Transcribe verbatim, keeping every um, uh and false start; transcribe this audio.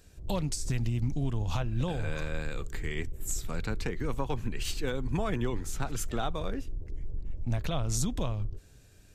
Und den lieben Udo. Hallo. Äh, okay, zweiter Take. Ja, warum nicht? Äh, moin, Jungs. Alles klar bei euch? Na klar, super.